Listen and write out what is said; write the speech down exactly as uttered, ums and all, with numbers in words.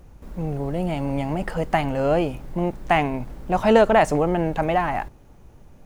มึงรู้ได้ไงมึงยังไม่เคยแต่งเลยมึงแต่งแล้วค่อยเลิกก็ได้สมมติมันทำไม่ได้อะ